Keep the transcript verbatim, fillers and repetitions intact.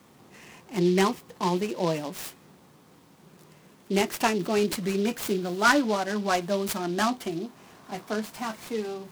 and melt all the oils. Next, I'm going to be mixing the lye water while those are melting. I first have to